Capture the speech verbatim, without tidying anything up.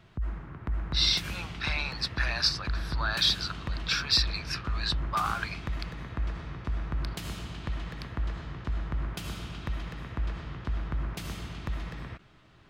Shooting pains passed like flashes of electricity through his body.